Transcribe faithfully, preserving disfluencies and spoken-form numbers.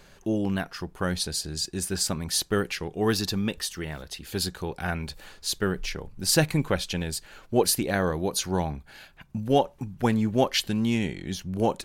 all natural processes? Is this something spiritual, or is it a mixed reality, physical and spiritual? The second question is, what's the error? What's wrong? What, when you watch the news, what